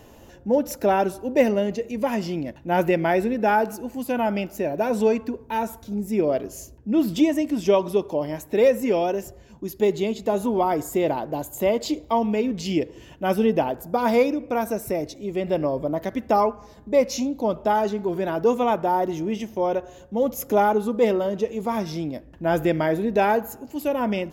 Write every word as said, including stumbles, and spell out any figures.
Montes Claros, Uberlândia e Varginha. Nas demais unidades, o funcionamento será das oito às quinze horas. Nos dias em que os jogos ocorrem às treze horas, o expediente das U A S será das sete ao meio-dia, nas unidades Barreiro, Praça sete e Venda Nova na capital, Betim, Contagem, Governador Valadares, Juiz de Fora, Montes Claros, Uberlândia e Varginha. Nas demais unidades, o funcionamento